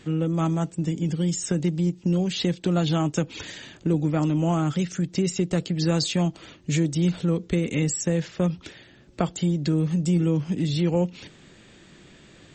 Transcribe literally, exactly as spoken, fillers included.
Le Mahamat Idriss Déby Itno, chef de la junte. Le gouvernement a réfuté cette accusation. Jeudi, le P S F, parti de Dilo Giro,